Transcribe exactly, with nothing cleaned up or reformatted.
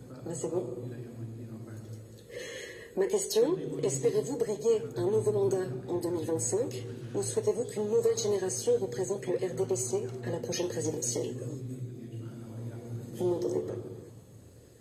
Mais c'est bon. Ma question, espérez-vous briguer un nouveau mandat en deux mille vingt-cinq ou souhaitez-vous qu'une nouvelle génération représente le R D P C à la prochaine présidentielle? Vous ne m'entendez pas.